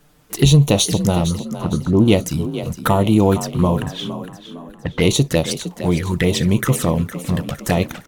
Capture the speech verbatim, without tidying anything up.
Dit is een testopname voor de Blue Yeti Cardioid modus. Met deze test hoor je hoe deze microfoon in de praktijk